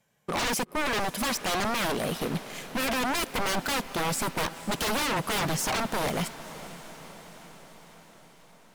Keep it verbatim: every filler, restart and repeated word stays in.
olisi kuulunut vastailla maileihin. Jäädään miettimään kaikkea sitä, mikä joulukaudessa on pielessä.